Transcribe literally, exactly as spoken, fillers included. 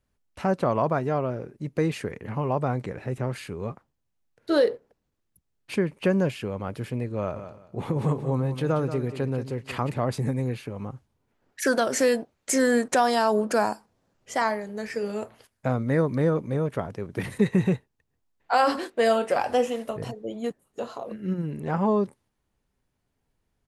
他找老板要了一杯水，然后老板给了他一条蛇，对，是真的蛇吗？就是那个我我我们知道的这个真的就是长条形的那个蛇吗？是的，是是张牙舞爪、吓人的蛇呃，没有没有没有爪，对不对？啊，没有爪，但是你懂它对，的意思就好了。嗯，然后